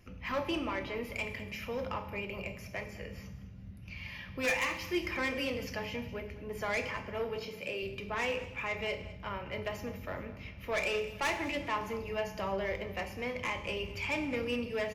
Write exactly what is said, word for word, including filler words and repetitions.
healthy margins, and controlled operating expenses. We are actually currently in discussions with Messari Capital, which is a Dubai private um, investment firm, for a five hundred thousand U S dollar investment at a ten million U S